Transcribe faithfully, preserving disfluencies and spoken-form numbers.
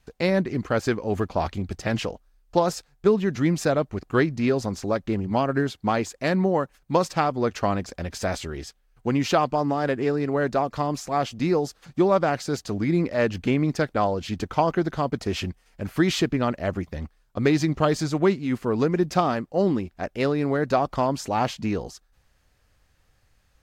and impressive overclocking potential. Plus, build your dream setup with great deals on select gaming monitors, mice, and more must-have electronics and accessories. When you shop online at alienware.com slash deals, you'll have access to leading-edge gaming technology to conquer the competition and free shipping on everything. Amazing prices await you for a limited time only at alienware.com slash deals.